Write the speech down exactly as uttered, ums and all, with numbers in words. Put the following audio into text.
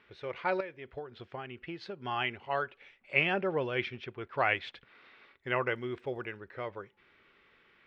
So it highlighted the importance of finding peace of mind, heart, and a relationship with Christ in order to move forward in recovery.